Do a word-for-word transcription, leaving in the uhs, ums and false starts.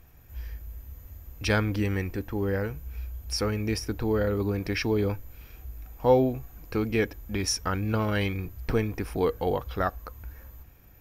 Jam Gaming tutorial. So in this tutorial we're going to show you how to get this annoying twenty-four hour clock